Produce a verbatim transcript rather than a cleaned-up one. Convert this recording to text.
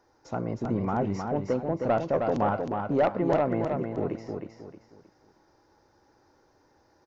processamento de imagens contém contraste automático e aprimoramento de cores.